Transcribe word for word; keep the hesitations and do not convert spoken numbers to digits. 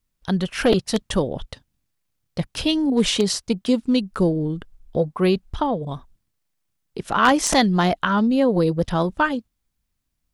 And the traitor thought, "The king wishes to give me gold or great power. If I send my army away without fight,